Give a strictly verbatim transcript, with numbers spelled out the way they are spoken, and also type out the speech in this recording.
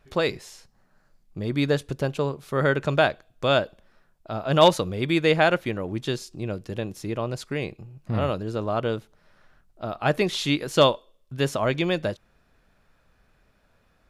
place. Maybe there's potential for her to come back, but uh, and also maybe they had a funeral. We just, you know, didn't see it on the screen. Hmm. I don't know. There's a lot of, uh, I think she, so this argument that